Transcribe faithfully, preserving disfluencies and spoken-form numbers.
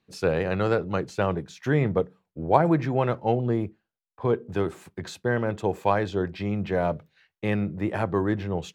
say, I know that might sound extreme, but why would you want to only put the f- experimental Pfizer gene jab in the Aboriginal